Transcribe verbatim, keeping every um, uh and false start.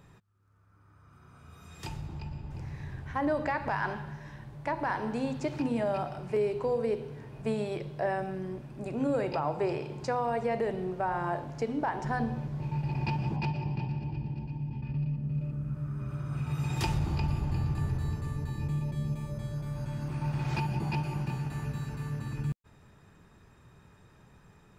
Hello các bạn. Các bạn đi chích ngừa về Covid vì um, những người bảo vệ cho gia đình và chính bản thân.